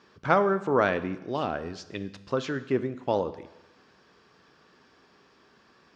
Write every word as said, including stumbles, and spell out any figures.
The power of variety lies in its pleasure-giving quality.